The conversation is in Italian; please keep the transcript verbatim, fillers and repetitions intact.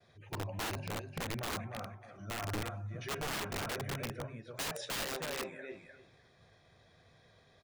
Formaggio, Danimarca, Finlandia, Germania, Regno Unito, Svezia e Ungheria.